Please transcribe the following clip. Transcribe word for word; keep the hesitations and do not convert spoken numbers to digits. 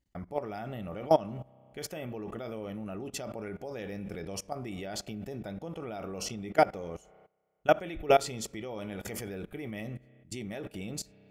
en Portland, en Oregón, que está involucrado en una lucha por el poder entre dos pandillas que intentan controlar los sindicatos. La película se inspiró en el jefe del crimen, Jim Elkins,